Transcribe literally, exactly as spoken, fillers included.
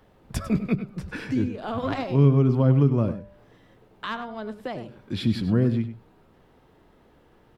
D O A. What, what does his wife look like? I don't want to say. Is she some Reggie?